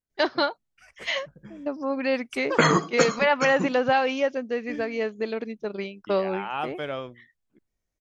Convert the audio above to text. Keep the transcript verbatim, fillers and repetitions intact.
No puedo creer que, que bueno, pero si lo sabías, entonces sí sabías del ornitorrinco, Ya, ¿viste? pero